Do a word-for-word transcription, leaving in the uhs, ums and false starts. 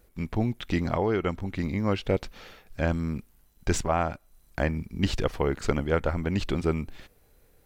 ein Punkt gegen Aue oder ein Punkt gegen Ingolstadt, ähm, das war ein Nicht-Erfolg, sondern wir, da haben wir nicht unseren